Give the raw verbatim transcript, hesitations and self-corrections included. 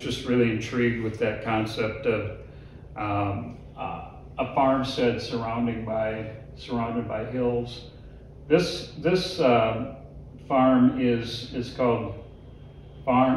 Just really intrigued with that concept of um, uh, a farmstead surrounding by surrounded by hills. This this uh, farm is is called Farm